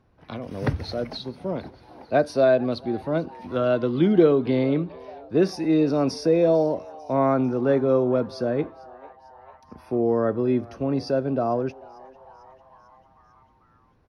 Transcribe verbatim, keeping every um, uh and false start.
I don't know what the side is the front. That side must be the front. The, the Ludo game. This is on sale on the Lego website for, I believe, twenty-seven dollars.